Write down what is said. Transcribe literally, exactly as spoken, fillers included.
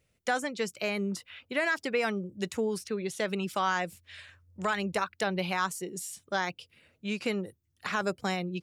doesn't just end. You don't have to be on the tools till you're seventy-five running duct under houses. Like, you can have a plan. You